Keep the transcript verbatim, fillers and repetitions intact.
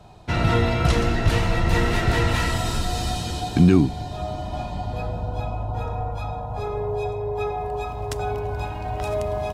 Nu.